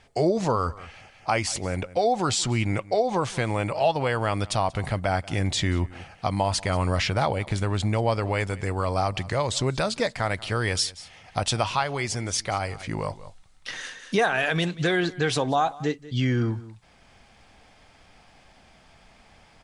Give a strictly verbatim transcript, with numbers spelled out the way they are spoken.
over Iceland, over Sweden, over Finland, all the way around the top and come back into uh, Moscow and Russia that way, because there was no other way that they were allowed to go. So it does get kind of curious uh, to the highways in the sky, if you will. Yeah, I mean, there's there's a lot that you